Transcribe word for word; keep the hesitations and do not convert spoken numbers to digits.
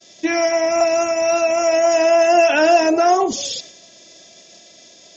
شاء نصر